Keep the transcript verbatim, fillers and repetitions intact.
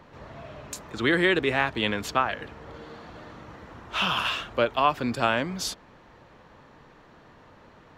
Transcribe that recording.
Because we're here to be happy and inspired. But oftentimes,